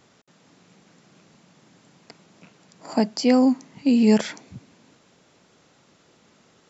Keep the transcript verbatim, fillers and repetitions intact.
хотел йир